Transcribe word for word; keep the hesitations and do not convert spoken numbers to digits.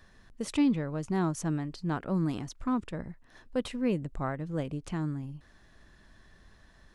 The stranger was now summoned not only as prompter, but to read the part of Lady Townley.